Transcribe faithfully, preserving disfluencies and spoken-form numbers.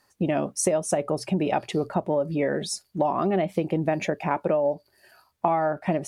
you know, sales cycles can be up to a couple of years long. And I think in venture capital, our kind of